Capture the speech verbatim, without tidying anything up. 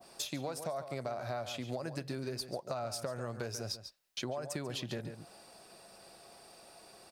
she was talking about how she wanted to do this, uh, start her own business. She wanted to, and she didn't.